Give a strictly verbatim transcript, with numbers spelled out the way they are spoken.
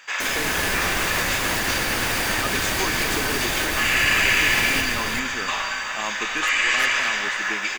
Uh, this is where it gets a little bit tricky. I think being no user. Um, but this is what I found was the big